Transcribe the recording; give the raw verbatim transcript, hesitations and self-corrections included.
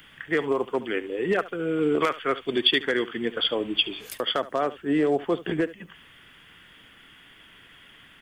creăm doar probleme. Iată, lasă să răspundă cei care au primit așa o decizie. Așa pas, ei au fost pregătiți